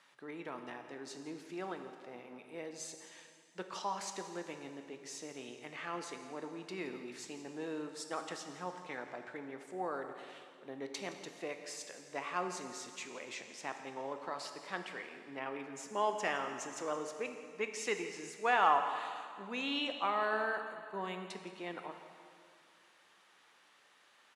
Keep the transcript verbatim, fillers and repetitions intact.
agreed on that. There's a new feeling thing, is the cost of living in the big city and housing. What do we do? We've seen the moves, not just in healthcare by Premier Ford, but an attempt to fix the housing situation. It's happening all across the country, now even small towns as well as big, big cities as well. We are going to begin our